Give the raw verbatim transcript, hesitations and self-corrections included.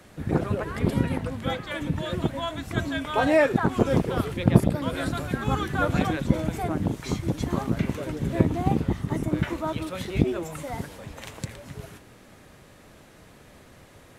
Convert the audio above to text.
Daniel! A ten Kuba był przy piłce.